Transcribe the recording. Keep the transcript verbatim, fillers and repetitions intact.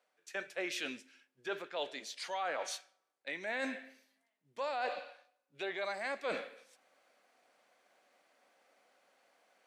temptations, difficulties, trials. Amen? But they're going to happen.